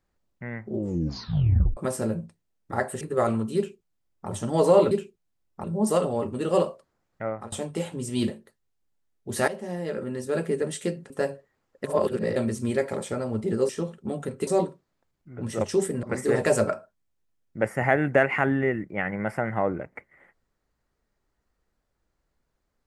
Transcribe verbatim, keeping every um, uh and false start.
مم. مثلا معاك في تكذب على المدير علشان هو ظالم، على هو ظالم، هو المدير غلط، اه. علشان تحمي زميلك. وساعتها يبقى بالنسبه لك ده مش كده، انت اقف جنب زميلك علشان انا مدير ده الشغل ممكن تظلم ومش بالظبط. هتشوف ان قصدي، بس وهكذا بقى. بس هل ده الحل ال- يعني مثلا هقول لك